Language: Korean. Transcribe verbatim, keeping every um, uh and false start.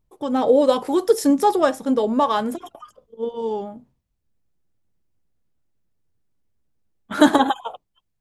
그렇구나. 오, 나 그것도 진짜 좋아했어. 근데 엄마가 안 사줘가지고.